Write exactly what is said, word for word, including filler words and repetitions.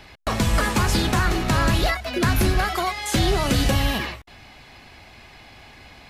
私ヴァンパイア、まずはこっちおいで。